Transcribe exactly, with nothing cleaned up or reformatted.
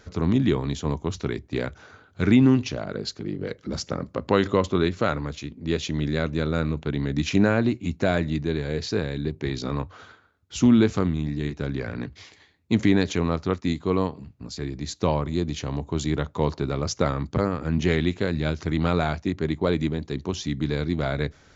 quattro milioni sono costretti a rinunciare, scrive La Stampa. Poi il costo dei farmaci, dieci miliardi all'anno per i medicinali, i tagli delle A S L pesano sulle famiglie italiane. Infine c'è un altro articolo, una serie di storie, diciamo così, raccolte dalla Stampa. Angelica, gli altri malati per i quali diventa impossibile arrivare